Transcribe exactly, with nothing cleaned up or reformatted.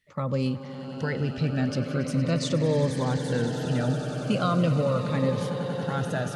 Probably brightly pigmented fruits and vegetables, lots of, you know, the omnivore kind of process